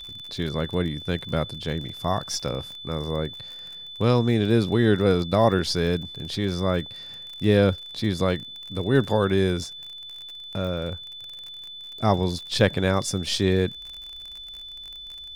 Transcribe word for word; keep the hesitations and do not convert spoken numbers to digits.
she was like, what do you think about the Jamie Foxx stuff? And I was like, well, I mean, it is weird what his daughter said. And she was like, yeah. She was like, the weird part is, uh, I was checking out some shit